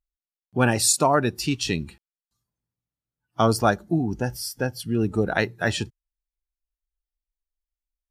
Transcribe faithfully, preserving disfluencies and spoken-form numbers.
when I started teaching, I was like, ooh, that's, that's really good. I, I should